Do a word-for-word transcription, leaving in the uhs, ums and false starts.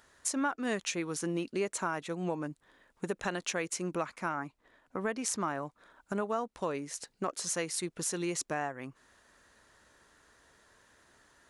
Sir Matt Murtry was a neatly attired young woman with a penetrating black eye, a ready smile, and a well-poised, not to say supercilious bearing.